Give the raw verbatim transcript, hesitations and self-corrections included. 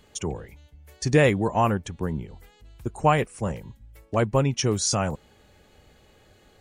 story. Today, we're honored to bring you The Quiet Flame, Why Bunny Chose Silence.